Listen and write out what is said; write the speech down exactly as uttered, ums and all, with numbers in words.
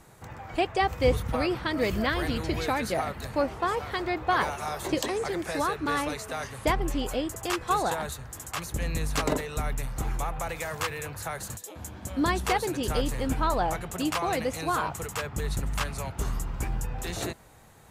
Picked up this three hundred ninety-two Charger for five hundred bucks to engine swap my seventy-eight Impala. My seventy-eight Impala before the swap.